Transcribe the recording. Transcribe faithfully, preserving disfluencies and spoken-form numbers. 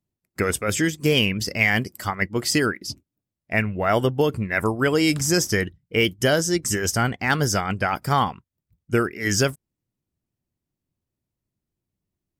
Ghostbusters games and comic book series. And while the book never really existed, it does exist on Amazon dot com. There is a